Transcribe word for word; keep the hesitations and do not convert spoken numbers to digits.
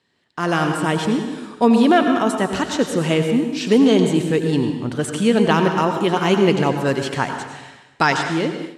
Alarmzeichen: Um jemandem aus der Patsche zu helfen, schwindeln Sie für ihn und riskieren damit auch Ihre eigene Glaubwürdigkeit. Beispiel: